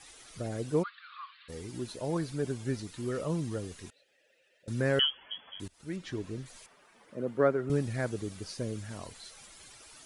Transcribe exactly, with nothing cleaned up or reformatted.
by going to holiday, which always meant a visit to her own relatives, a married with three children, and a brother who inhabited the same house.